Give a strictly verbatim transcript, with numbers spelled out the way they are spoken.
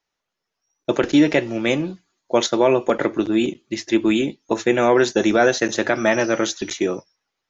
A partir d'aquest moment, qualsevol el pot reproduir, distribuir o fer-ne obres derivades sense cap mena de restricció.